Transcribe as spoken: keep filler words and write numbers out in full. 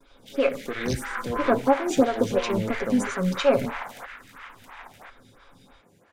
Here, please. Put a button shell of the kitchen, put the pieces on the chair.